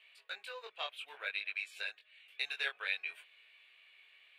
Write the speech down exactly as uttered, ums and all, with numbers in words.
until the pups were ready to be sent into their brand new